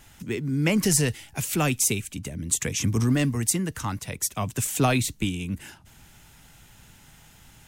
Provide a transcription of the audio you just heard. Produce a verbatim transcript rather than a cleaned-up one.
meant as a, a flight safety demonstration. But remember, it's in the context of the flight being